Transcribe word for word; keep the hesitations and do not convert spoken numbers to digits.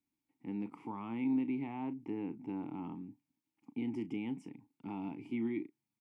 and the crying that he had, the the um, into dancing. Uh, he re-